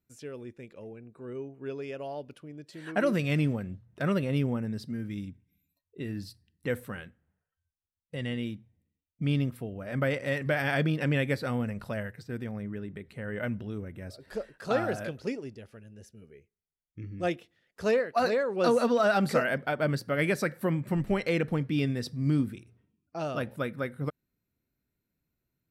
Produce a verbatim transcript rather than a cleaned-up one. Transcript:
necessarily think Owen grew really at all between the two movies. I don't think anyone, I don't think anyone in this movie is different in any meaningful way. And by, and by I mean, I mean, I guess Owen and Claire, because they're the only really big carrier. And Blue, I guess. C- Claire uh, is completely different in this movie. Mm-hmm. Like Claire, Claire was. Uh, oh, well, I'm sorry, I, I misspoke. I guess like from, from point A to point B in this movie. Oh. Like, like, like.